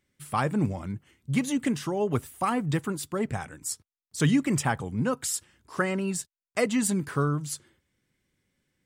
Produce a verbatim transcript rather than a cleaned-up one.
five in one, gives you control with five different spray patterns, so you can tackle nooks, crannies, edges, and curves